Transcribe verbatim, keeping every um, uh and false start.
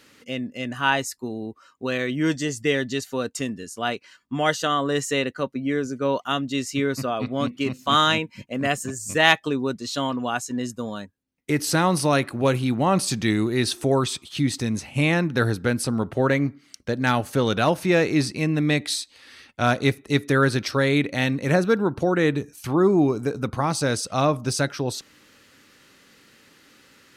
in, in high school where you're just there just for attendance. Like Marshawn Lynch said a couple years ago, I'm just here so I won't get fined. And that's exactly what Deshaun Watson is doing. It sounds like what he wants to do is force Houston's hand. There has been some reporting that now Philadelphia is in the mix uh, if if there is a trade. And it has been reported through the, the process of the sexual